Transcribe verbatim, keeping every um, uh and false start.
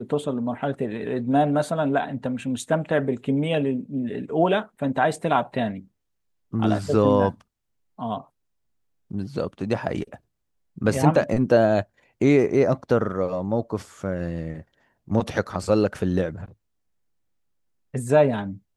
بتوصل لمرحلة الإدمان مثلا، لا أنت مش مستمتع بالكمية ال- الأولى، فأنت عايز تلعب تاني على أساس إن بالظبط. آه بالظبط، دي حقيقة. يا بس انت عم. انت ايه ايه اكتر موقف آه، مضحك حصل لك في اللعبة؟ إزاي يعني؟